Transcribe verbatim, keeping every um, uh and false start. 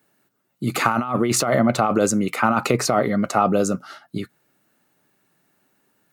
You cannot restart your metabolism. You cannot kickstart your metabolism. You